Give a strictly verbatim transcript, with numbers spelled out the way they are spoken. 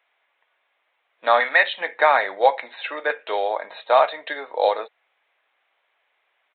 Now imagine a guy walking through that door and starting to give orders.